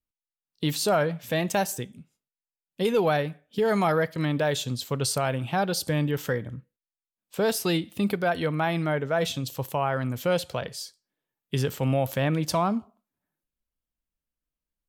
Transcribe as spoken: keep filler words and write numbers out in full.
If so, fantastic. Either way, here are my recommendations for deciding how to spend your freedom. Firstly, think about your main motivations for FIRE in the first place. Is it for more family time?